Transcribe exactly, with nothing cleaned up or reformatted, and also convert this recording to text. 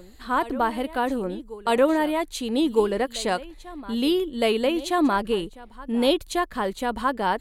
हात बाहेर काढून अडवणाऱ्या चिनी गोलरक्षक ली लैलैच्या मागे नेटच्या खालच्या भागात